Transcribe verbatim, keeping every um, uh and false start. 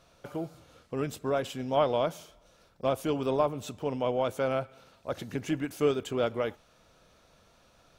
or inspiration in my life, and I feel with the love and support of my wife Anna, I can contribute further to our great